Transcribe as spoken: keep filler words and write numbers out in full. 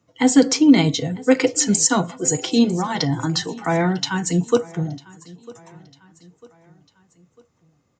As a teenager, Ricketts himself was a keen rider until prioritizing football.